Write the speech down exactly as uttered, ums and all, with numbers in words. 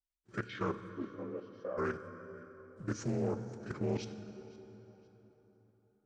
picture was unnecessary. Before, it was